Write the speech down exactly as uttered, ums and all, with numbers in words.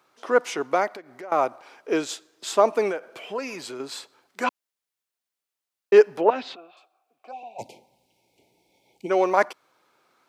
Scripture, back to God, is something that pleases God. It blesses God. You know, when my